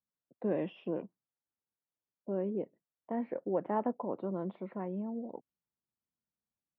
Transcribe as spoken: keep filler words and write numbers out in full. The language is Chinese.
对，是。可以，但是我家的狗就能吃出来，因为我